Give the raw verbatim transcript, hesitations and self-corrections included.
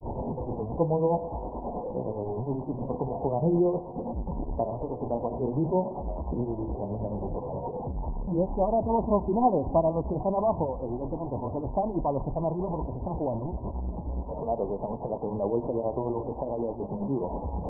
cómodo, eh, muy difícil por cómo juegan ellos, para nosotros y para cualquier equipo, y también también importante. Y es que ahora todos son finales, para los que están abajo, evidentemente porque lo están, y para los que están arriba porque se están jugando mucho. Claro, que estamos en la segunda vuelta y ahora todo lo que salga ya es definitivo.